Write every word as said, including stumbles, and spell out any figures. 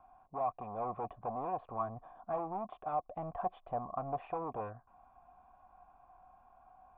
Walking over to the nearest one, I reached up and touched him on the shoulder.